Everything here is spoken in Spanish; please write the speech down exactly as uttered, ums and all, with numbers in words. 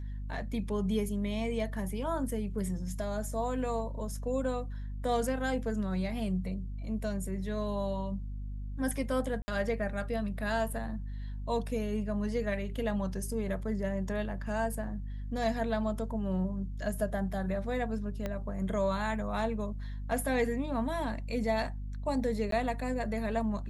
a tipo diez y media, casi once, y pues eso estaba solo, oscuro, todo cerrado y pues no había gente. Entonces yo más que todo trataba de llegar rápido a mi casa o que digamos llegar y que la moto estuviera pues ya dentro de la casa, no dejar la moto como hasta tan tarde afuera pues porque la pueden robar o algo. Hasta a veces mi mamá, ella cuando llega de la casa deja la, mo-